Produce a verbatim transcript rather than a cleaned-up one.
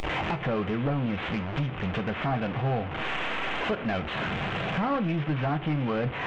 echoed erroneously deep into the silent hall. Footnote. Carl used the Zakian word